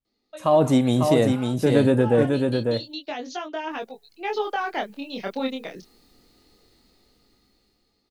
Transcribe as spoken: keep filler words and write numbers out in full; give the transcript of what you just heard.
超级明显，超级明显，对对对对对对对对，你你赶上，大家还不应该说大家敢拼，你还不一定敢上。